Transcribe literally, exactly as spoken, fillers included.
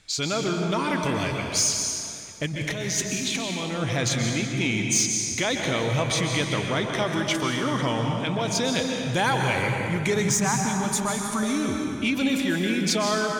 Some other nautical items. And because each homeowner has unique needs, Geico helps you get the right coverage for your home and what's in it. That way, you get exactly what's right for you, even if your needs are